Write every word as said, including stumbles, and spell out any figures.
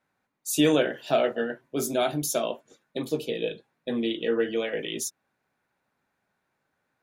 Sealer, however, was not himself implicated in the irregularities.